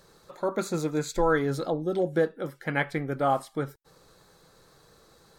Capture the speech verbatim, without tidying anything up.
The purposes of this story is a little bit of connecting the dots with